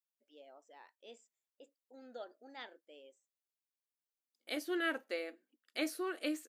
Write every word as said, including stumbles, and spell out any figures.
pie, o sea, es, es un don, un arte es. Es un arte, es un, es,